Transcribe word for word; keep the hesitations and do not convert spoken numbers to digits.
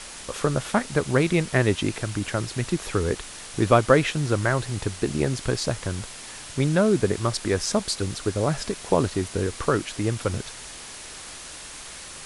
but from the fact that radiant energy can be transmitted through it, with vibrations amounting to billions per second, we know that it must be a substance with elastic qualities that approach the infinite.